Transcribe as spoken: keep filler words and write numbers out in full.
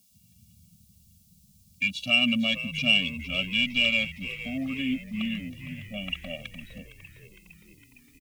It's time to make a change. I did that after forty years in the post office.